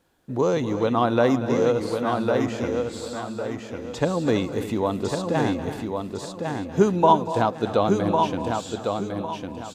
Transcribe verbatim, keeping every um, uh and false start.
Were you when I laid the earth's foundation? Tell me if you understand. If you understand. Who marked out the dimensions?